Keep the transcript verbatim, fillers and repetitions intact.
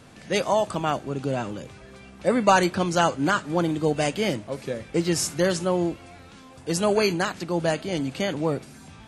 they all come out with a good outlet. Everybody comes out not wanting to go back in. Okay. It just, there's no, there's no way not to go back in. You can't work